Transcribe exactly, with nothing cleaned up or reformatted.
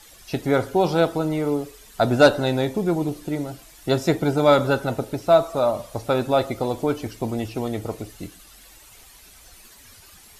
В четверг тоже я планирую. Обязательно и на ютубе будут стримы. Я всех призываю обязательно подписаться, поставить лайк и колокольчик, чтобы ничего не пропустить.